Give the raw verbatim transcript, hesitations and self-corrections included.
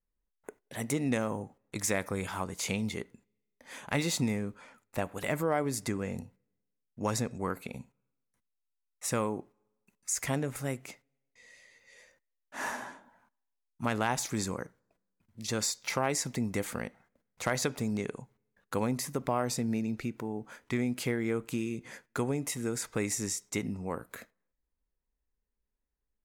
I didn't know exactly how to change it. I just knew that whatever I was doing wasn't working. So it's kind of like my last resort. Just try something different. Try something new. Going to the bars and meeting people, doing karaoke, going to those places didn't work.